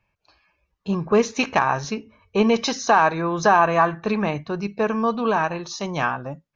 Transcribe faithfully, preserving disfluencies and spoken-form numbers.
In questi casi è necessario usare altri metodi per modulare il segnale.